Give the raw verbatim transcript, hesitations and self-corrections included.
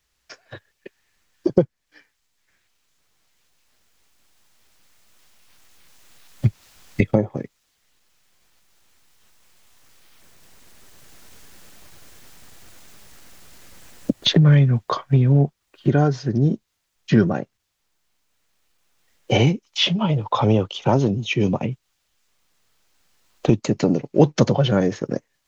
はいはいはい。いちまいの紙を切らずにじゅうまい。え ?いち 枚の紙を切らずにじゅうまいと言ってやったんだろう。折ったとかじゃないですよね。